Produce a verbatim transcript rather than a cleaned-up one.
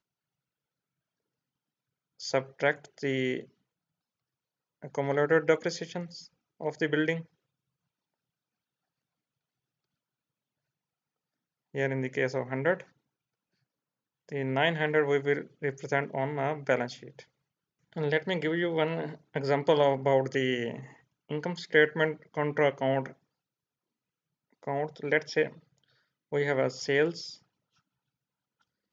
Subtract the accumulated depreciations of the building. Here in the case of one hundred, the nine hundred we will represent on a balance sheet. And let me give you one example about the income statement contra account count. Let's say we have a sales